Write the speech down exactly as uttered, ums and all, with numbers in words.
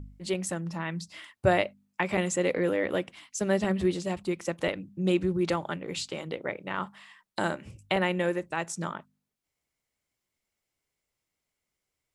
sometimes, but I kind of said it earlier, like some of the times we just have to accept that maybe we don't understand it right now. Um, and I know that that's not